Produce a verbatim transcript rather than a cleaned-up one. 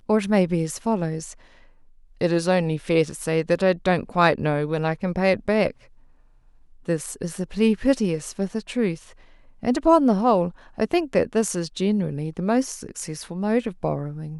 Or it may be as follows: "It is only fair to say that I don't quite know when I can pay it back." This is the plea piteous for the truth, and upon the whole I think that this is generally the most successful mode of borrowing.